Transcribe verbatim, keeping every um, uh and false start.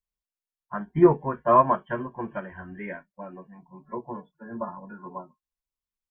Antíoco estaba marchando contra Alejandría cuando se encontró con los tres embajadores romanos.